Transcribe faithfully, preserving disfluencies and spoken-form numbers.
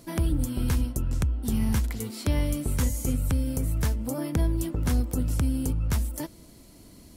Я отключаюсь от сети, с тобой нам не по пути.